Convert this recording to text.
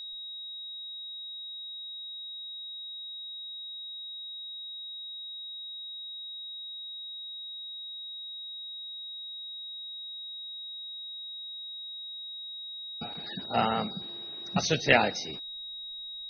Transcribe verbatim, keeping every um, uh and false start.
Um, associati.